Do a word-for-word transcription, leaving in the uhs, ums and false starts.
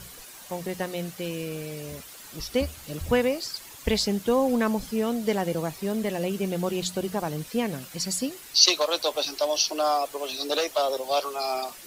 Concretamente, usted, el jueves, presentó una moción de la derogación de la Ley de Memoria Histórica Valenciana, ¿es así? Sí, correcto. Presentamos una proposición de ley para derogar una